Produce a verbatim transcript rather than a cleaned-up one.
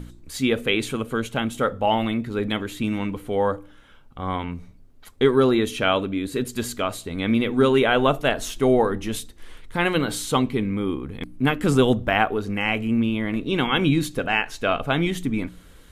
see a face for the first time start bawling because they'd never seen one before. Um, it really is child abuse. It's disgusting. I mean, it really, I left that store just kind of in a sunken mood. Not because the old bat was nagging me or anything. You know, I'm used to that stuff. I'm used to being